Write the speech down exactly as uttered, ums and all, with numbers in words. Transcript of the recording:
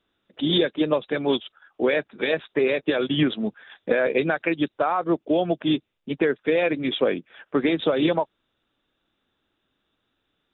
que aqui nós temos o S T F-alismo. É inacreditável como que interfere nisso aí, porque isso aí é uma